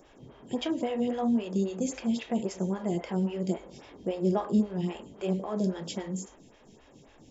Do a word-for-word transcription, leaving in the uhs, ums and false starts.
Actually very very long already. This cashback is the one that I tell you that when you log in right they have all the merchants